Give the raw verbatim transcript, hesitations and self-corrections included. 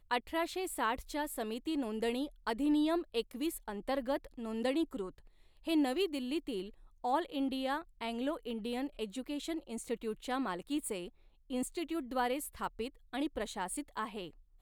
अठराशे साठच्या समिती नोंदणी अधिनियम एकवीस अंतर्गत नोंदणीकृत, हे नवी दिल्लीतील all India Anglo Indian education इन्स्टिट्यूटच्या मालकीचे, इन्स्टिट्यूटद्वारे स्थापित आणि प्रशासित आहे.